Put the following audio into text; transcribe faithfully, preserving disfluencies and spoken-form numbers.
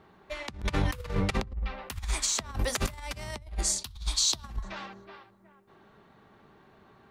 Sharp as daggers.